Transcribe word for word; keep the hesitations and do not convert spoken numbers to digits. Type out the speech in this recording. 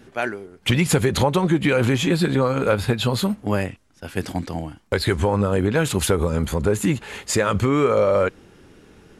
Pas le... Tu dis que ça fait trente ans que tu réfléchis à cette, à cette chanson ? Ouais, ça fait trente ans, ouais. Parce que pour en arriver là, je trouve ça quand même fantastique. C'est un peu... Euh...